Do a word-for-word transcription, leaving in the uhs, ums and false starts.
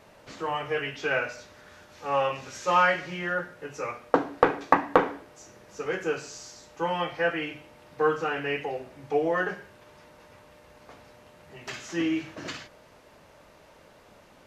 strong, heavy chest. Um, the side here, it's a so it's a strong, heavy bird's eye maple board. You can see